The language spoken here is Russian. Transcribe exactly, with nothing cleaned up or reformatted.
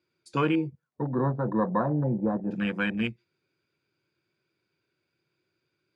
истории угроза глобальной ядерной войны